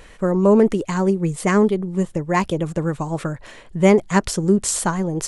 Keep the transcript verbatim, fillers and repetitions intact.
For a moment the alley resounded with the racket of the revolver, then absolute silence